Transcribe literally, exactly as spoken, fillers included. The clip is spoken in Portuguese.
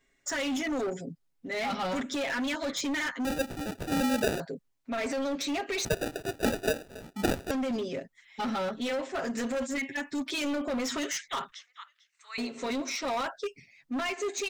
sair de novo, né? Uhum. Porque a minha rotina mudou, mas eu não tinha percebido a pandemia. Uhum. E eu, eu vou dizer para tu que no começo foi um choque. Foi, foi um choque, mas eu tinha